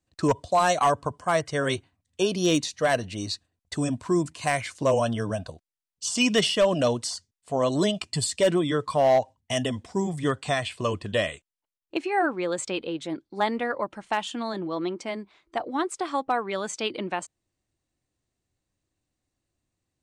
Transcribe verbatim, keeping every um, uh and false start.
to apply our proprietary eighty-eight strategies to improve cash flow on your rental. See the show notes for a link to schedule your call and improve your cash flow today. If you're a real estate agent, lender, or professional in Wilmington that wants to help our real estate investors